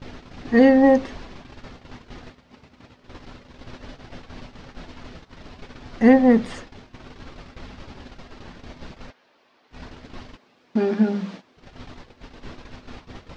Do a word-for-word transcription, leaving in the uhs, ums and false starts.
Evet. Evet. Hı hı.